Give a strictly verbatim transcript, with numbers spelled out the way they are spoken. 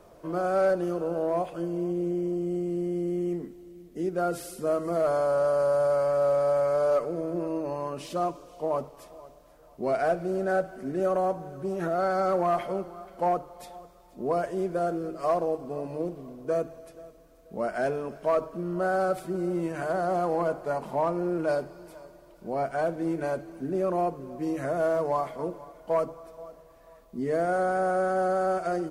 الرحمن الرحيم إذا السماء انشقت وأذنت لربها وحقت وإذا الأرض مدت وألقت ما فيها وتخلت وأذنت لربها وحقت يا